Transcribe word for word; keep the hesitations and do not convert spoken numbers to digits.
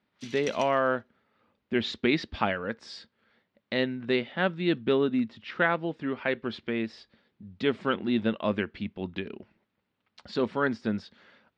they are they're space pirates, and they have the ability to travel through hyperspace differently than other people do. So, for instance,